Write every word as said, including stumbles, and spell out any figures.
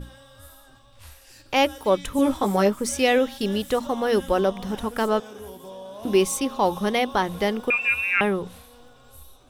এক কঠোৰ সময়সূচী আৰু সীমিত সময় উপলব্ধ থকা বাবে বেছি সঘনাই পাঠদান কৰিব নোৱাৰোঁ।